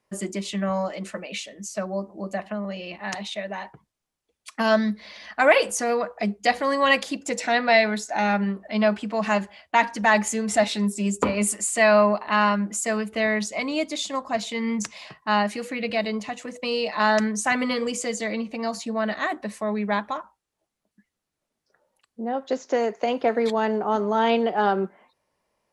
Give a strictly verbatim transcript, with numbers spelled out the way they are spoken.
additional information. So we'll, we'll definitely uh, share that. Um, all right, so I definitely want to keep to time. I was, um, I know people have back-to-back Zoom sessions these days. So, um, so if there's any additional questions, uh, feel free to get in touch with me. Um, Simon and Lisa, is there anything else you want to add before we wrap up? No, just to thank everyone online. Um,